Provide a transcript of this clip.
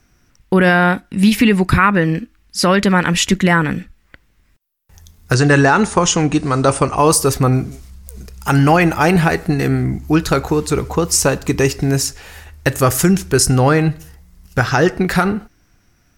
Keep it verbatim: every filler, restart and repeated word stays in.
Oder wie viele Vokabeln sollte man am Stück lernen? Also in der Lernforschung geht man davon aus, dass man an neuen Einheiten im Ultrakurz- oder Kurzzeitgedächtnis etwa fünf bis neun behalten kann.